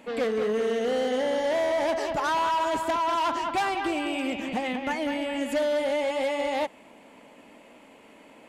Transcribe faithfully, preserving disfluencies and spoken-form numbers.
कल पासा गई है मंज़िल।